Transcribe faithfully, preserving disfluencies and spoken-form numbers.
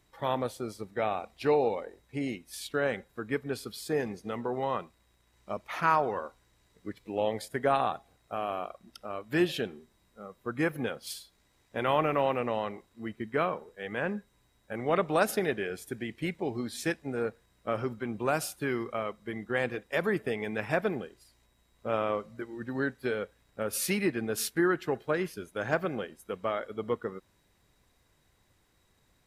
promises of God. Joy, peace, strength, forgiveness of sins, number one. Uh, power, which belongs to God. Uh, uh, vision, uh, forgiveness, and on and on and on we could go. Amen? And what a blessing it is to be people who sit in the, uh, who've been blessed to, uh, been granted everything in the heavenlies. Uh, we're to, uh, seated in the spiritual places, the heavenlies, the, the book of